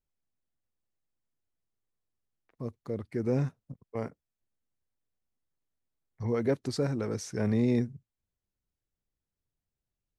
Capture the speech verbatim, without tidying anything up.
فكر كده. هو هو اجابته سهلة بس يعني ايه.